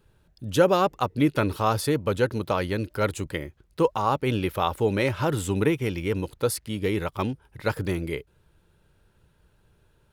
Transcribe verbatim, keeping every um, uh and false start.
جب آپ اپنی تنخواہ سے بجٹ متعین کر چکیں تو آپ ان لفافوں میں ہر زمرے کے لیے مختص کی گئی رقم رکھ دیں گے۔